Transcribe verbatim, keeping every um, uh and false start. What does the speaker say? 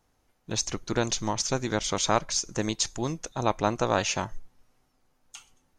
L'estructura ens mostra diversos arcs de mig punt a la planta baixa.